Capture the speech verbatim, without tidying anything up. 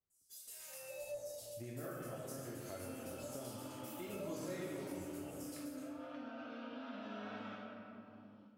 The American alternative title for this film, In Possession.